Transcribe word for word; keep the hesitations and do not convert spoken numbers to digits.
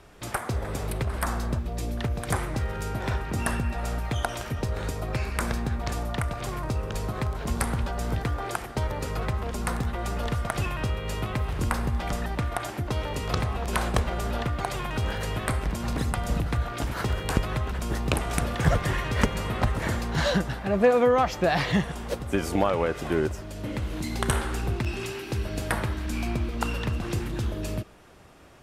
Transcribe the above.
And a bit of a rush there. This is my way to do it.